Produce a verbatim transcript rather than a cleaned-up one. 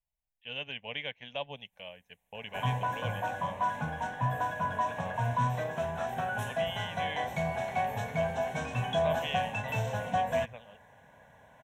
여자들이 머리가 길다 보니까 이제 머리 말리는 데 오래 걸리잖아요. 머리를 삼 일 이상, 사 일 이상